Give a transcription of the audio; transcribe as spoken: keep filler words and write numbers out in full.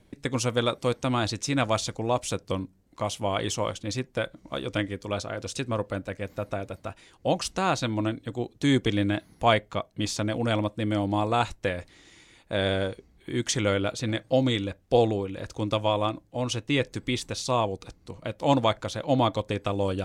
Sitten kun sä vielä toit tämän, ja sitten siinä vaiheessa, kun lapset on kasvaa isoiksi, niin sitten jotenkin tulee se ajatus, että sitten mä rupean tekemään tätä ja tätä. Onko tämä semmoinen joku tyypillinen paikka, missä ne unelmat nimenomaan lähtee ö, yksilöillä sinne omille poluille, että kun tavallaan on se tietty piste saavutettu, että on vaikka se oma kotitalo ja